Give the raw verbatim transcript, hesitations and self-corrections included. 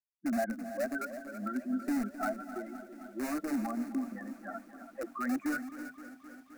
No matter the weather, emergency, or time of day, you're the one who get it done. At Grainger,